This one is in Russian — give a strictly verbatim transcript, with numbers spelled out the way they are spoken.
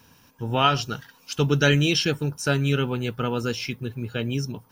Важно, чтобы дальнейшее функционирование правозащитных механизмов